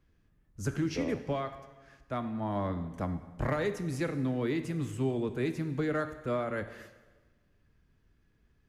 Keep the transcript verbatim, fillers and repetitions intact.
Заключили да. пакт, там, там, про этим зерно, этим золото, этим байрактары.